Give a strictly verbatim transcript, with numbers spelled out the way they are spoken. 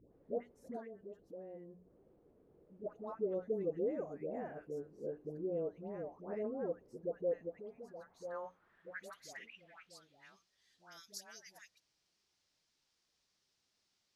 it's kind of just when the popular thing to do, I guess, is, is when you're really out. I don't know, it's the, the, the cases are still, we're still steady right now. Um, so now they've got